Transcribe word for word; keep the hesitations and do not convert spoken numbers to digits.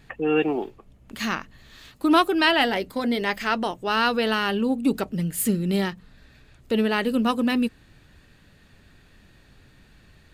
ขึ้นค่ะคุณพ่อคุณแม่หลายๆคนเนี่ยนะคะบอกว่าเวลาลูกอยู่กับหนังสือเนี่ยเป็นเวลาที่คุณพ่อคุณแม่มี